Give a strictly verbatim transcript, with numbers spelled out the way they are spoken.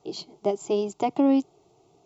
that says decorate